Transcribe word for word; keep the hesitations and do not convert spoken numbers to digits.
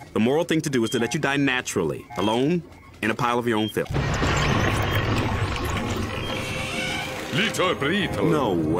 The moral thing to do is to let you die naturally, alone, in a pile of your own filth. Little Brito. No way.